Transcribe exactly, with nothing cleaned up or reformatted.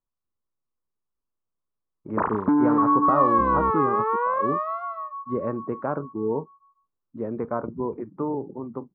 Gitu. Yang aku tahu, satu yang aku tahu, J N T Cargo, J N T Cargo itu untuk